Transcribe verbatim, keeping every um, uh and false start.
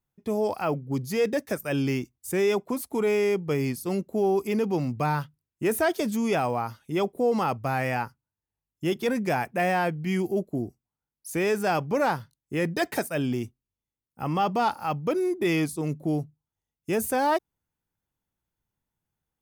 taho a guje daka tsalle, sai ya kuskure bai tsinko inibin ba, ya sake juyawa, ya koma baya, ya ƙirga ɗaya biyu uku, sai ya zabura ya daka tsalle, amma ba abin da ya tsinko, ya sake